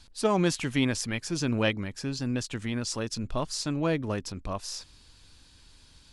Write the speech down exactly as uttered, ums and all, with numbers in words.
So Mister Venus mixes and W E G mixes, and Mister Venus lights and puffs, and W E G lights and puffs.